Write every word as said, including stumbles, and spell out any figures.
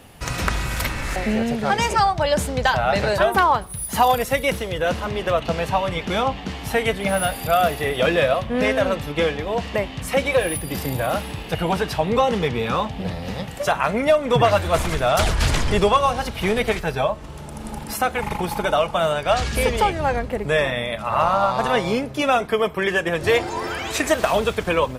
음. 한해사원 걸렸습니다. 자, 맵은 그렇죠? 한사원. 사원이 세 개 있습니다. 탑, 미드, 바텀에 사원이 있고요. 세 개 중에 하나가 이제 열려요. 음. 회에 따라서 두 개 열리고 네. 세 개가 열릴 때도 있습니다. 자, 그것을 점거하는 맵이에요. 네. 자, 악령 노바 가지고 왔습니다. 이 노바가 사실 비운의 캐릭터죠. 스타크래프트 고스트가 나올 뻔하다가 게임이 스쳐 지나간 캐릭터. 네. 아, 아, 하지만 인기만큼은 블리자드 현재 실제로 나온 적도 별로 없는.